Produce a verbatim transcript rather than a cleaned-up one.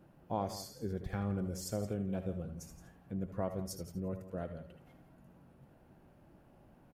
Oss is a town in the southern Netherlands, in the province of North Brabant.